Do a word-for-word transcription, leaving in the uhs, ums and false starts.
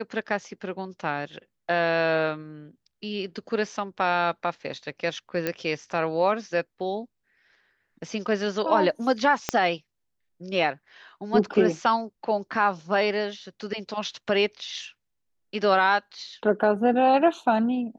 eu por acaso ia perguntar, ahm, e decoração para para a festa? Queres coisa que é Star Wars, Deadpool? Assim, coisas. Olha, uma já sei, mulher. Uma O quê? decoração com caveiras, tudo em tons de pretos e dourados. Por acaso era, era funny.